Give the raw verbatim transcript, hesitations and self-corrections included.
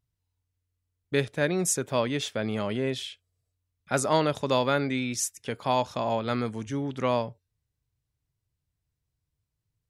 بهترین ستایش و نیایش از آن خداوندی است که کاخ عالم وجود را